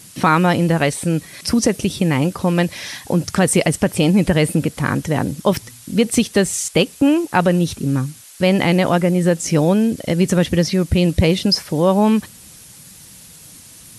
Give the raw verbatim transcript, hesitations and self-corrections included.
Pharmainteressen zusätzlich hineinkommen und quasi als Patienteninteressen getarnt werden. Oft wird sich das decken, aber nicht immer. Wenn eine Organisation, wie zum Beispiel das European Patients Forum,